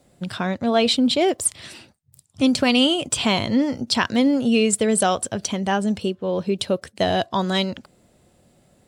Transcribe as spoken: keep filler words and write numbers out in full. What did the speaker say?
current relationships. In twenty ten, Chapman used the results of ten thousand people who took the online